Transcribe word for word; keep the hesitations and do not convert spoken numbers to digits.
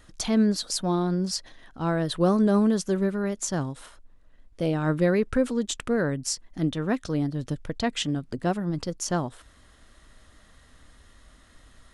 Thames swans are as well known as the river itself. They are very privileged birds and directly under the protection of the government itself.